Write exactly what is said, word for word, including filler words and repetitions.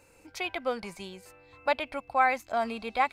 treatable disease, but it requires early detection